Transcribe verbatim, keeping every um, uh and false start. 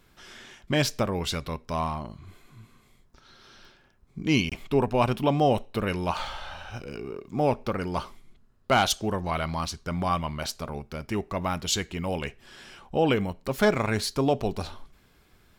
mestaruus ja tota... Niin, turboahditulla moottorilla, moottorilla pääsi kurvailemaan sitten maailmanmestaruuteen. Tiukka vääntö sekin oli, oli mutta Ferrari sitten lopulta